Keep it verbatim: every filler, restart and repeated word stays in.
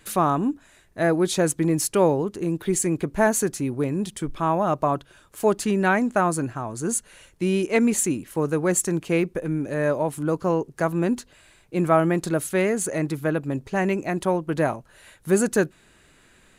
farm, uh, which has been installed, increasing capacity wind to power about forty-nine thousand houses. The M E C for the Western Cape um, uh, of Local Government, Environmental Affairs and Development Planning, Anatole Bredell, visited